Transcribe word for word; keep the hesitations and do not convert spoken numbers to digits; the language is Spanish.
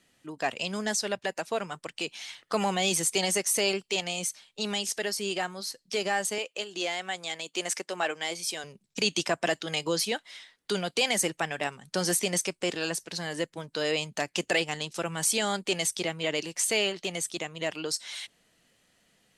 lugar, en una sola plataforma, porque como me dices, tienes Excel, tienes emails, pero si digamos llegase el día de mañana y tienes que tomar una decisión crítica para tu negocio, tú no tienes el panorama. Entonces tienes que pedirle a las personas de punto de venta que traigan la información, tienes que ir a mirar el Excel, tienes que ir a mirar los